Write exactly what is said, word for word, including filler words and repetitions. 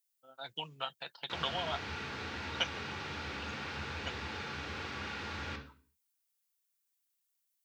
Ờ, cũng đoán thấy thấy cũng đúng không ạ?